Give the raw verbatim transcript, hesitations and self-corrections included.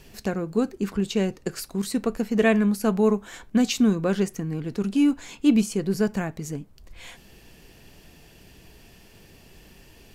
второй год и включает экскурсию по кафедральному собору, ночную божественную литургию и беседу за трапезой.